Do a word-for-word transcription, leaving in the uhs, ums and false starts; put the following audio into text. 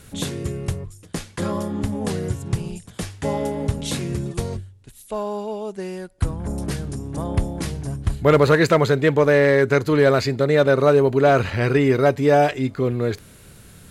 you come with me, won't you, before they're gone in the morning. Bueno, pues aquí estamos en tiempo de tertulia en la sintonía de Radio Popular, Herri Ratia, y con nuestro